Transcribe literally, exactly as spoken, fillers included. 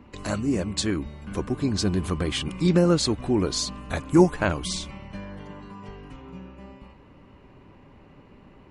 and the M two. For bookings and information, email us or call us at York House.